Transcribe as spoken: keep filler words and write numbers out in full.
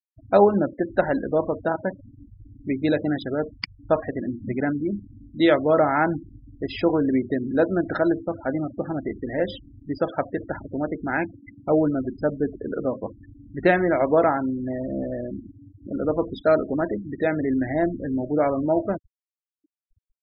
أول ما بتفتح الإضافة بتاعتك بيجي لك هنا يا شباب صفحة الانستجرام دي دي عبارة عن الشغل اللي بيتم. لازم تخلي الصفحة دي مفتوحة ما تقفلهاش، دي صفحة بتفتح اوتوماتيك معاك أول ما بتثبت الإضافة. بتعمل عبارة عن الإضافة بتشتغل اوتوماتيك، بتعمل المهام الموجودة على الموقع